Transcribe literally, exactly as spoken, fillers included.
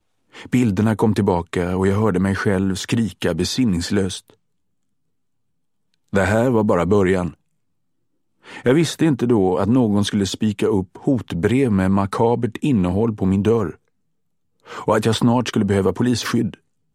Bilderna kom tillbaka och jag hörde mig själv skrika besinningslöst. Det här var bara början. Jag visste inte då att någon skulle spika upp hotbrev med makabert innehåll på min dörr och att jag snart skulle behöva polisskydd.